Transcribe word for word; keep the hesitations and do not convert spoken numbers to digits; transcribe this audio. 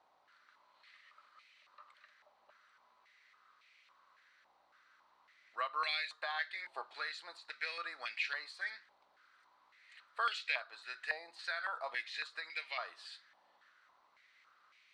Rubberized backing for placement stability when tracing. First step is to attain center of existing device.